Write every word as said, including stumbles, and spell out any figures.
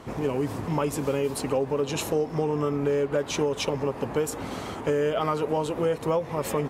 You know, we might have been able to go, but I just thought Mullen and uh, Redshaw chomping at the bit, uh, and as it was, it worked well. I think